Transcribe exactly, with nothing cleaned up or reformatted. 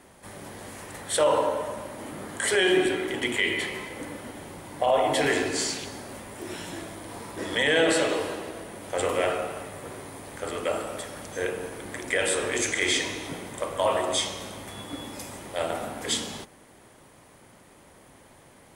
So, clearly indicate our intelligence. mere sort of 가져가, 가져가, get some education, got knowledge. Uh,